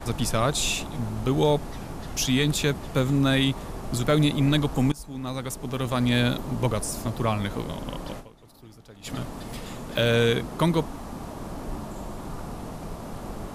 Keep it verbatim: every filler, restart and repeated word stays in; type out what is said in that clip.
zapisać, było przyjęcie pewnej zupełnie innego pomysłu na zagospodarowanie bogactw naturalnych, od których zaczęliśmy. Kongo